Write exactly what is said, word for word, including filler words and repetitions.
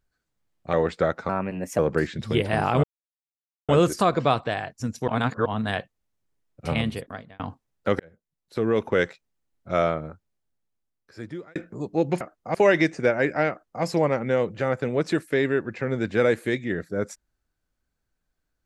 iWorks dot com in the celebration twenty twenty-five. Yeah. I, well, let's talk about that since we're not on that tangent um, right now. Okay. So real quick, uh, because I do. I, well, before, before I get to that, I, I also want to know, Jonathan, what's your favorite Return of the Jedi figure? If that's